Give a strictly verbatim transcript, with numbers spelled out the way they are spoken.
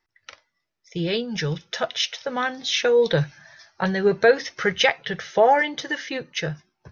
The angel touched the man's shoulder, and they were both projected far into the future.